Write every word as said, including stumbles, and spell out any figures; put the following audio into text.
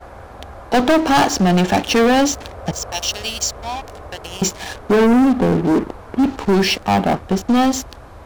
Auto parts manufacturers, especially small companies, worry they would be pushed out of business